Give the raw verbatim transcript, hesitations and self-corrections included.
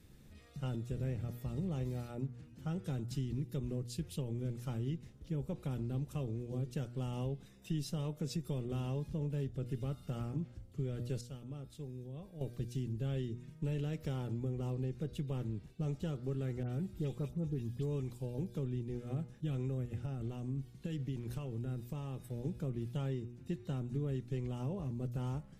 ท่านจะได้รับฟังรายงานทางการจีนกำหนดสิบสองเงื่อนไขเกี่ยวกับการนำเข้างัวจากลาวที่ชาวกสิกรลาวต้องได้ปฏิบัติตามเพื่อจะสามารถส่งงัวออกไปจีนได้ในรายการเมืองลาวในปัจจุบันหลังจากบทรายงานเกี่ยวกับเครื่องบินโดรนของเกาหลีเหนืออย่างน้อยห้าลำได้บินเข้าน่านฟ้าของเกาหลีใต้ติดตามด้วยเพลงลาวอมตะ